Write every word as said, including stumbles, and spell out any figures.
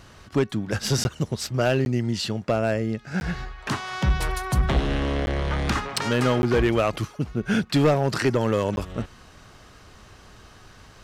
Poitou, là ça s'annonce mal une émission pareille. Mais non, vous allez voir, tout, tout va rentrer dans l'ordre.